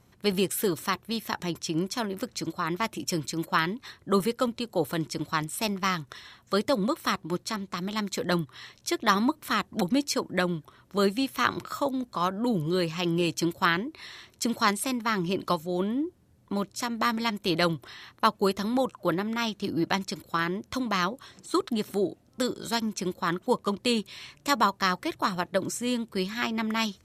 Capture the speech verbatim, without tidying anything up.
về việc xử phạt vi phạm hành chính trong lĩnh vực chứng khoán và thị trường chứng khoán đối với công ty cổ phần chứng khoán Sen Vàng với tổng mức phạt một trăm tám mươi lăm triệu đồng. Trước đó mức phạt bốn mươi triệu đồng với vi phạm không có đủ người hành nghề chứng khoán. Chứng khoán Sen Vàng hiện có vốn một trăm ba mươi lăm tỷ đồng. Vào cuối tháng một của năm nay thì Ủy ban Chứng khoán thông báo rút nghiệp vụ tự doanh chứng khoán của công ty theo báo cáo kết quả hoạt động riêng quý hai năm nay.